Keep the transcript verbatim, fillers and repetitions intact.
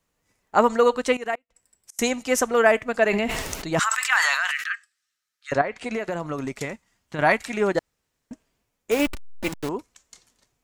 अब हम लोगों को चाहिए राइट, सेम केस हम लोग राइट में करेंगे, तो यहाँ पे क्या आ जाएगा रिटर्न, ये राइट के लिए अगर हम लोग लिखें तो राइट के लिए हो जाएगा एट इंटू